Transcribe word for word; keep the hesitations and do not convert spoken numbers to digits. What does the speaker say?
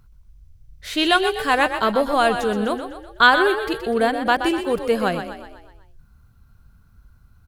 শিলংয়ে খারাপ আবহাওয়ার জন্য আরও একটি উড়ান বাতিল করতে হয়।